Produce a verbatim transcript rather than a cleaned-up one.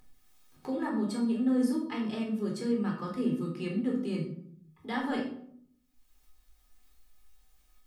Cũng là một trong những nơi giúp anh em vừa chơi mà có thể vừa kiếm được tiền. Đã vậy,